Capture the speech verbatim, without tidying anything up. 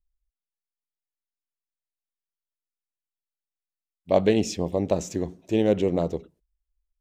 Va benissimo, fantastico. Tienimi aggiornato.